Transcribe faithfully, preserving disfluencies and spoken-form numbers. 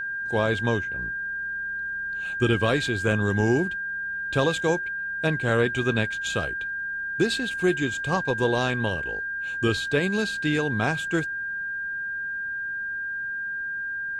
clockwise motion. The device is then removed, telescoped, and carried to the next site. This is Frigid's top-of-the-line model, the stainless steel Master